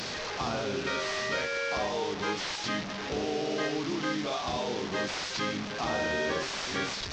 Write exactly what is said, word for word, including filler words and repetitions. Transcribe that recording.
Alles weg, Augustin, oh du lieber Augustin, alles ist